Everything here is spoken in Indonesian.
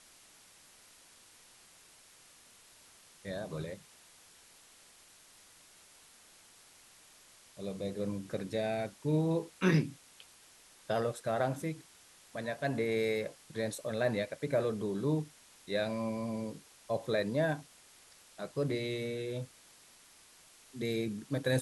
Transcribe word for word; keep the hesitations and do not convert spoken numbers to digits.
Ya, boleh. Kalau background kerjaku, kalau sekarang sih kebanyakan di freelance online ya. Tapi kalau dulu yang offline-nya aku di di maintenance